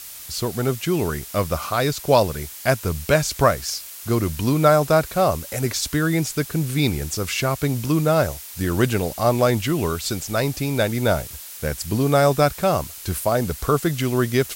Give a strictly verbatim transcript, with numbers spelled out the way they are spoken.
Assortment of jewelry of the highest quality at the best price. Go to Blue Nile dot com and experience the convenience of shopping Blue Nile, the original online jeweler since nineteen ninety-nine. That's Blue Nile dot com to find the perfect jewelry gift